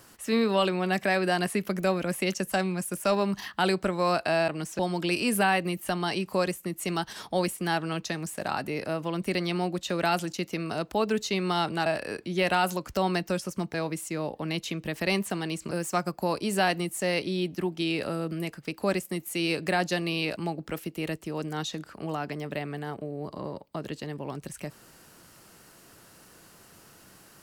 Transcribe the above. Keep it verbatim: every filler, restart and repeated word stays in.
Svi mi volimo na kraju dana se ipak dobro osjećati samima sa sobom, ali upravo naravno su pomogli i zajednicama i korisnicima, ovisi naravno o čemu se radi. Volontiranje je moguće u različitim područjima, je razlog tome to što smo pe ovisi o, o nečijim preferencama, nismo svakako i zajednice i drugi nekakvi korisnici, građani mogu profitirati od našeg ulaganja vremena u određene volonterske.